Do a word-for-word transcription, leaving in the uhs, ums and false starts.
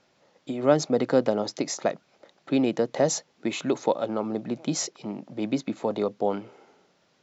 it runs medical diagnostics like prenatal tests which look for abnormalities in babies before they are born